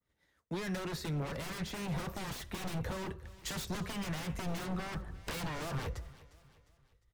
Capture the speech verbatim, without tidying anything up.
We are noticing more energy, healthier skin and coat, just looking and acting younger. They love it.